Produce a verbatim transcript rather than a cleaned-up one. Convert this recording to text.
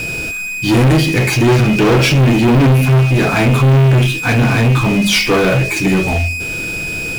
Jährlich erklären Deutsche millionenfach ihr Einkommen durch eine Einkommenssteuererklärung.